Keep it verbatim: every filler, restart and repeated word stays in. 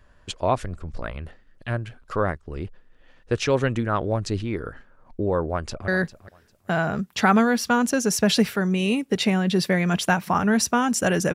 often complain, and correctly, that children do not want to hear or want to... Or, um, trauma responses, especially for me, the challenge is very much that fawn response. That is a